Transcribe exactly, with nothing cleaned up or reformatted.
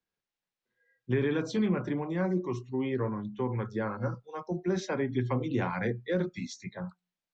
Le relazioni matrimoniali costruirono intorno a Diana una complessa rete familiare e artistica.